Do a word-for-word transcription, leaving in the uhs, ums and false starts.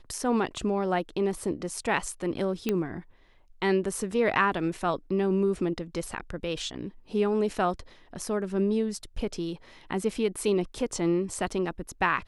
so much more like innocent distress than ill humor, and the severe Adam felt no movement of disapprobation. He only felt a sort of amused pity, as if he had seen a kitten setting up its back